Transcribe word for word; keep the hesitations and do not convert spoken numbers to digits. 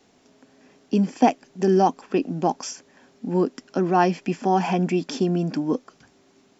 in fact the locked red box would arrive before Henry came in to work